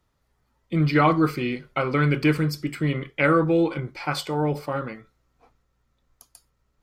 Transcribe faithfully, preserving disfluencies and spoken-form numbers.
In geography, I learned the difference between arable and pastoral farming.